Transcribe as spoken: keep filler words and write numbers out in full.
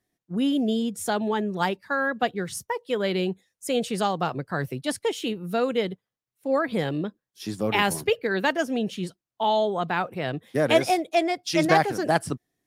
we need someone like her, but you're speculating, saying she's all about McCarthy. Just because she voted for him she's voted as for speaker, him. That doesn't mean she's all about him. Yeah, it and, is. And, and, it, she's and that doesn't... That's the